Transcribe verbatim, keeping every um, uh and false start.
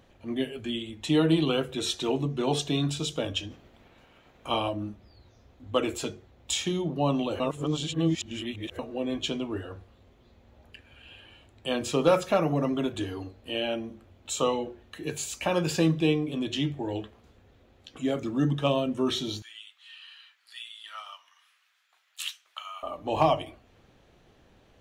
I'm get, the T R D lift is still the Bilstein suspension, um, but it's a two one lift, one inch in the rear. And so that's kind of what I'm going to do. And so it's kind of the same thing in the Jeep world. You have the Rubicon versus the, the um, uh, Mojave.